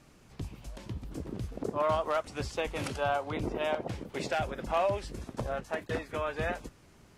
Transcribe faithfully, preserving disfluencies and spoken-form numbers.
All right, we're up to the second uh, wind tower. We start with the poles, uh, take these guys out.